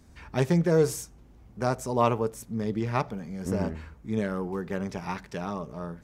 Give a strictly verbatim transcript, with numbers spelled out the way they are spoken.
I think there's, that's a lot of what's maybe happening is mm. that, you know, we're getting to act out our